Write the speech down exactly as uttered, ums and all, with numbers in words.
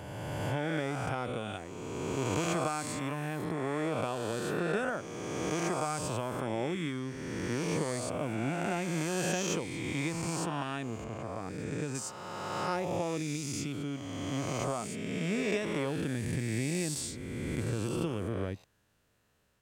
homemade taco night. ButcherBox, you don't have to worry about what's for dinner. ButcherBox is offering all you your choice of weeknight meal essentials. You get peace of mind with ButcherBox because it's high quality meat and seafood you can trust. You get the ultimate convenience because it's delivered right